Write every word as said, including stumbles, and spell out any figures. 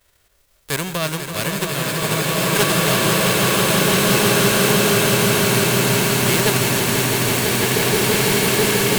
பெரும்பாலும் வறண்டு